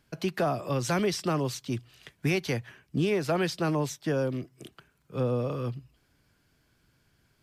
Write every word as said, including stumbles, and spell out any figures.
týka zamestnanosti. Viete, nie je zamestnanosť e, e,